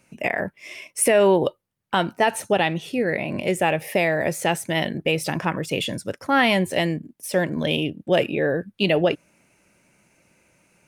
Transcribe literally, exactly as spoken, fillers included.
there. So um, that's what I'm hearing. Is that a fair assessment based on conversations with clients, and certainly what you're, you know, what